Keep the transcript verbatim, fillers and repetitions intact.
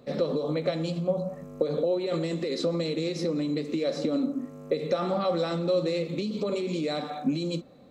estos dos mecanismos, pues obviamente eso merece una investigación. Estamos hablando de disponibilidad limitada.